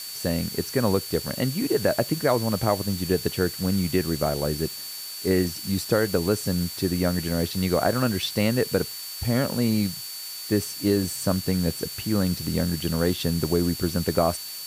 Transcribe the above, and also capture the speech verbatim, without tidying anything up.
saying it's going to look different. And you did that. I think that was one of the powerful things you did at the church when you did revitalize it, is you started to listen to the younger generation. You go, I don't understand it, but apparently this is something that's appealing to the younger generation, the way we present the gospel.